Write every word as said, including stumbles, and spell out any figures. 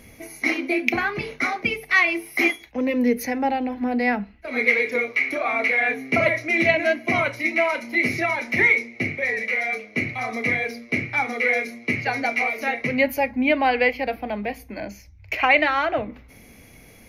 Und im Dezember dann nochmal der. Und jetzt sagt mir mal, welcher davon am besten ist. Keine Ahnung.